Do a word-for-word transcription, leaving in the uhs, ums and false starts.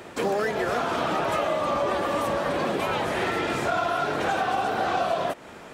Tour in Europe.